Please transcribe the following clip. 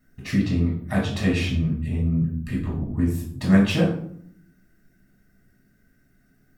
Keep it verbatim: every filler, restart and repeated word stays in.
treating agitation in people with dementia.